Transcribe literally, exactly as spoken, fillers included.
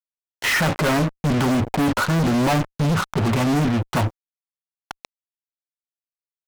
Chacun est donc contraint de mentir pour gagner du temps.